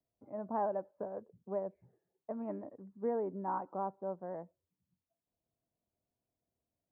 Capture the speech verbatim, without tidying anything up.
in a pilot episode with, I mean, really not glossed over.